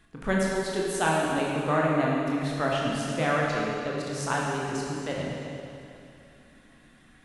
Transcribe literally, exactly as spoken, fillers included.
The principal stood silently, regarding them with an expression of severity that was decidedly discomfiting.